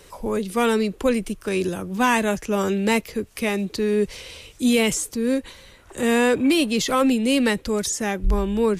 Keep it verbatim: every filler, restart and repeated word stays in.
hogy valami politikailag váratlan, meghökkentő, ijesztő, mégis ami Németországban most